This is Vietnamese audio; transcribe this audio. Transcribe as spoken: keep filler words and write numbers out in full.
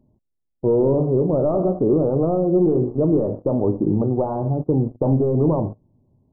Ủa, hiểu rồi đó, các kiểu là nó giống như giống như là trong mọi chuyện Minh Hoa nói trong trong game đúng không?